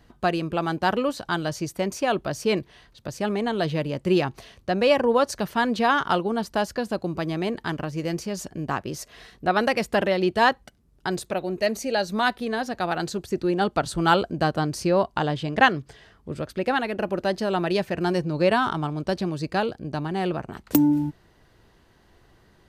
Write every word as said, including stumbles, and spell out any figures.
per implementar-los en l'assistència al pacient, especialment en la geriatria. També hi ha robots que fan ja algunes tasques d'acompanyament en residències d'avis. Davant d'aquesta realitat, ens preguntem si les màquines acabaran substituint el personal d'atenció a la gent gran. Us ho expliquem en aquest reportatge de la Maria Fernández Noguera amb el muntatge musical de Manel Bernat.